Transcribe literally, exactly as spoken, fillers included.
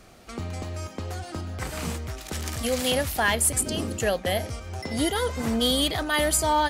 You'll need a five sixteenths drill bit. You don't need a miter saw